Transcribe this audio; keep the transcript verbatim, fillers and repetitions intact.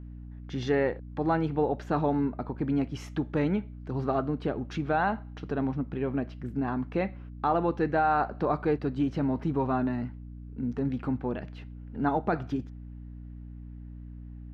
Čiže podľa nich bol obsahom ako keby nejaký stupeň toho zvládnutia učiva, čo teda možno prirovnať k známke, alebo teda to, ako je to dieťa motivované ten výkon podať. Naopak dieťa